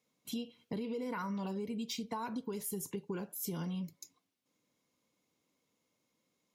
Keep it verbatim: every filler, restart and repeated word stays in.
riveleranno la veridicità di queste speculazioni.